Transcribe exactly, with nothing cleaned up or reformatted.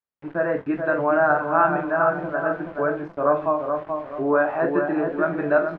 فرقت جدا، وانا هعمل اللي انا عايزه. انا نازل كويس الصراحه، وحته الاهتمام بالنفس